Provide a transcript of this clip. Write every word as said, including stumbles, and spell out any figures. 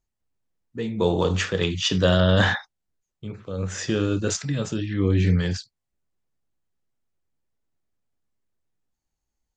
bem boa, diferente da infância das crianças de hoje mesmo.